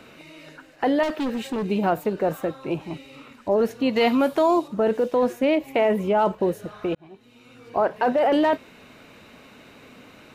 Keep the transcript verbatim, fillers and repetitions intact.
अल्लाह की खुशनुदी हासिल कर सकते हैं और उसकी रहमतों बरकतों से फैज़याब हो सकते हैं। और अगर अल्लाह